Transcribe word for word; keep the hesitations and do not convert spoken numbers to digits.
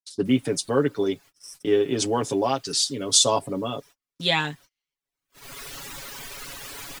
the defense vertically is, is worth a lot to, you know, soften them up. Yeah.